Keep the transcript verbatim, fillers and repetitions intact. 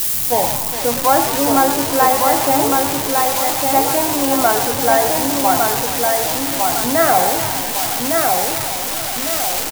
four. So first we multiply by ten, multiply by ten, second we multiply by one, multiply by one. Now, now, now.